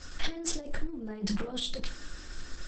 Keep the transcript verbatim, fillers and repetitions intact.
Hands like moonlight brushed